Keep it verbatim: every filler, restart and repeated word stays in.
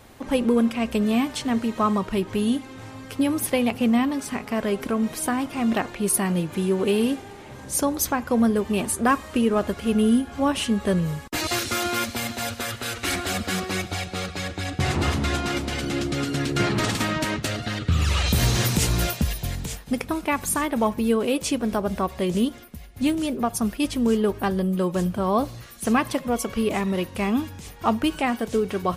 ភ័យបួនខែកញ្ញាឆ្នាំពីរពាន់ยี่สิบสองខ្ញុំស្រីលក្ខិណានិងសហការីក្រុមផ្សាយខេមរៈភាសានៃ วี โอ เอ សូមស្វាគមន៍លោកអ្នកស្ដាប់ពីរដ្ឋធានី Washingtonនៅក្នុងការផ្សាយរបស់ วี โอ เอ ជាបន្តបន្ទាប់ទៅនេះយើងមានបទសម្ភាសន៍ជាមួយលោក Alan Lowenthal សមាជិករដ្ឋសភាអាមេរិកអំពីការទទូចរបស់